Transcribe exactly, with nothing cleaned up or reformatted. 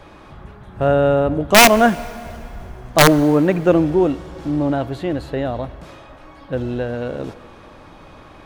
مقارنة أو نقدر نقول منافسين السيارة